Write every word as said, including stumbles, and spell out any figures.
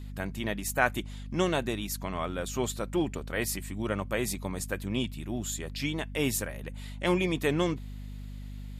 Tantina di stati non aderiscono al suo statuto, tra essi figurano paesi come Stati Uniti, Russia, Cina e Israele. È un limite non